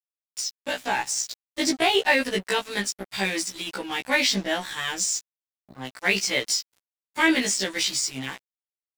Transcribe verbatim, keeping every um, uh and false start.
But first, the debate over the government's proposed legal migration bill has migrated. Prime Minister Rishi Sunak